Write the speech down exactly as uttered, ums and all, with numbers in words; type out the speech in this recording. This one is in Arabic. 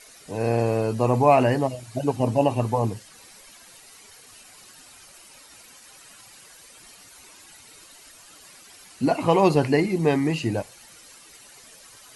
آه، ضربوه على عينه، قالوا خربانه خربانه. لا خلاص هتلاقيه م- مشي لا.